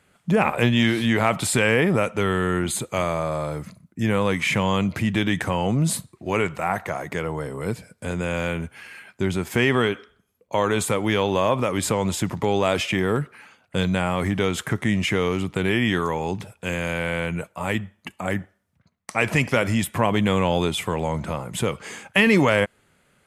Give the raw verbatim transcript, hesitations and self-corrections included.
Yeah, and you you have to say that there's, uh, you know, like Sean P. Diddy Combs. What did that guy get away with? And then there's a favorite artist that we all love that we saw in the Super Bowl last year, and now he does cooking shows with an eighty-year-old. And I I I think that he's probably known all this for a long time. So anyway,